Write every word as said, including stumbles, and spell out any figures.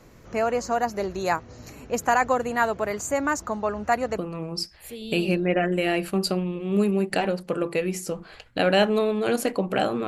peores horas del día. Estará coordinado por el SEMAS con voluntarios de... Sí. En general de iPhone son muy muy caros por lo que he visto. La verdad no, no los he comprado, no